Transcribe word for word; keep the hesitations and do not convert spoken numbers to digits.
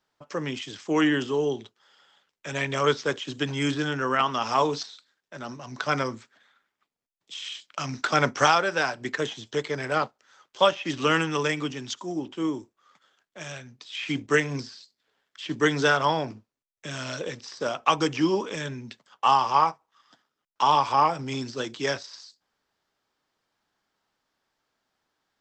from me. She's four years old, and I noticed that she's been using it around the house, and I'm I'm kind of I'm kind of proud of that because she's picking it up. Plus, she's learning the language in school too, and she brings she brings that home. Uh, it's uh, agaju and aha. Aha means like yes.